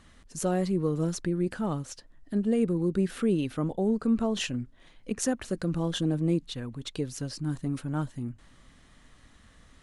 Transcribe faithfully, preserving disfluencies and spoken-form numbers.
Society will thus be recast, and labour will be free from all compulsion, except the compulsion of nature, which gives us nothing for nothing.